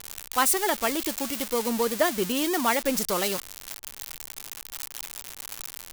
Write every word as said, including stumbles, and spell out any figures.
பசங்கள பள்ளிக்கு கூட்டிட்டு போகும்போது தான் திடீர்னு மழை பெஞ்சு தொலையும்.